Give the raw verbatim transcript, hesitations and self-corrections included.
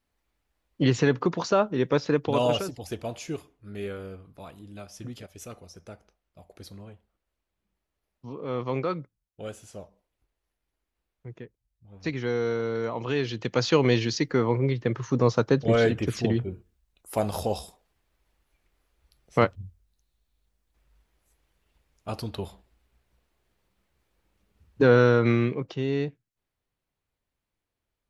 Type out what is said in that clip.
Il est célèbre que pour ça? Il est pas célèbre pour autre Non, c'est chose? pour ses peintures, mais euh, bon, il a, c'est lui qui a Ok. fait ça, quoi, cet acte, alors couper son oreille. V- euh, Van Gogh? Ouais, c'est ça. Ok. Tu sais Bravo. que je, en vrai, j'étais pas sûr, mais je sais que Van Gogh il était un peu fou dans sa tête. Je me suis Ouais, il dit était peut-être c'est fou un lui. peu. Van Gogh. Ça. Ouais. À ton tour. Euh, ok.